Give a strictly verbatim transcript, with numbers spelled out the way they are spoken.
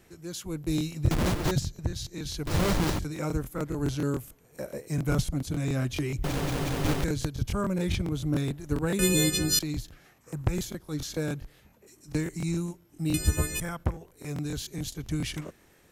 This would be, this this is subordinate to the other Federal Reserve uh, investments in A I G, because the determination was made, the rating agencies basically said there, you need capital in this institution